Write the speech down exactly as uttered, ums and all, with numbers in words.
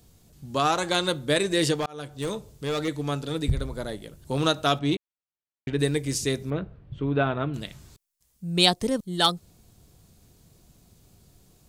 බාර ගන්න බැරි දේශපාලඥයෝ මේ වගේ කුමන්ත්‍රණ දිගටම කරයි කියලා. කොමුණත් අපි ඉඩ දෙන්න කිසිසේත්ම සූදානම් නැහැ. මේ අතර ලං